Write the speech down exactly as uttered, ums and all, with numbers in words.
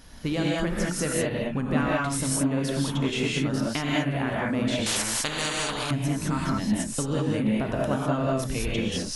The young prince exhibited, when bowing to some windows from which issued the most animated affirmation, a noble hands and countenance, illuminated by the flambeau's pages.